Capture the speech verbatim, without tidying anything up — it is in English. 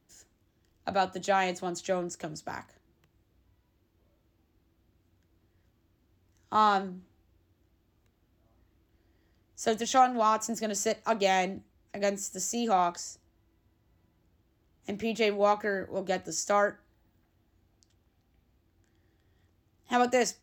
about the Giants once Jones comes back. Um. So Deshaun Watson's going to sit again against the Seahawks. And P J Walker will get the start. How about this?